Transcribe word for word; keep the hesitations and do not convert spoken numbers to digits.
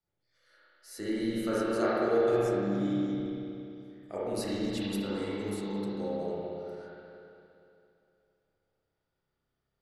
Sei fazer uns acordes ali, alguns ritmos também, eu sou muito bom.